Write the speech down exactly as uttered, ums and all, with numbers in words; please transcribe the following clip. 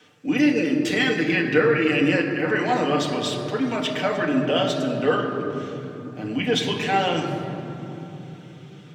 We didn't intend to get dirty, and yet every one of us was pretty much covered in dust and dirt. And we just looked kind of